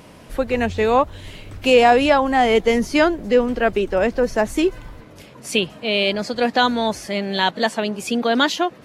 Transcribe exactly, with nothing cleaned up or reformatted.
Fue que nos llegó que había una detención de un trapito. ¿Esto es así? Sí, eh, nosotros estábamos en la Plaza veinticinco de mayo.